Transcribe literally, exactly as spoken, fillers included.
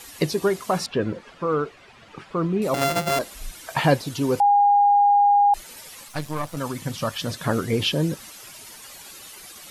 It's a great question. For for me, a lot of that had to do with... I grew up in a Reconstructionist congregation,